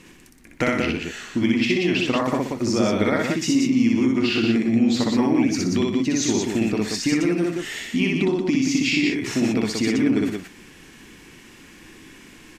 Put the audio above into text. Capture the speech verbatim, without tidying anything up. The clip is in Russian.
Также увеличение штрафов за граффити и выброшенный мусор на улице до пятисот фунтов стерлингов и до тысячи фунтов стерлингов.